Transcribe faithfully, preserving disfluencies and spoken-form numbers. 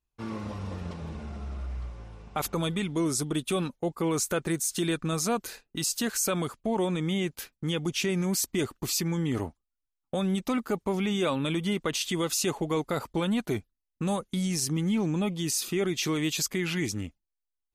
Автомобиль был изобретен около ста тридцати лет назад, и с тех самых пор он имеет необычайный успех по всему миру. Он не только повлиял на людей почти во всех уголках планеты, но и изменил многие сферы человеческой жизни.